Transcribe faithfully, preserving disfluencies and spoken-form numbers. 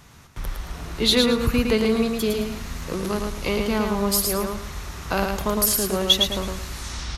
Je vous prie de limiter votre intervention à trente secondes chacun.